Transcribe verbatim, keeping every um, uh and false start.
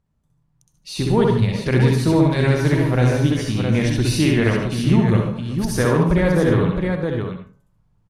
Сегодня традиционный разрыв в развитии между севером и югом в целом преодолен.